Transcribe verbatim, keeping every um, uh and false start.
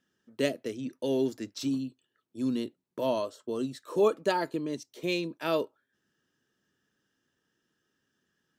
debt that he owes the G Unit boss. Well, these court documents came out